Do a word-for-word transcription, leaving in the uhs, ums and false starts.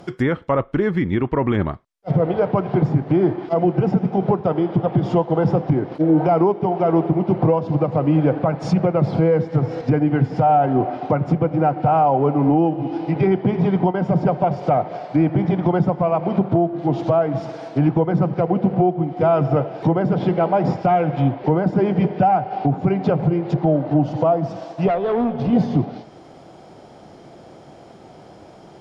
ter para prevenir o problema. A família pode perceber a mudança de comportamento que a pessoa começa a ter. O garoto é um garoto muito próximo da família, participa das festas de aniversário, participa de Natal, Ano Novo, e de repente ele começa a se afastar. De repente ele começa a falar muito pouco com os pais, ele começa a ficar muito pouco em casa, começa a chegar mais tarde, começa a evitar o frente a frente com, com os pais, e aí além disso,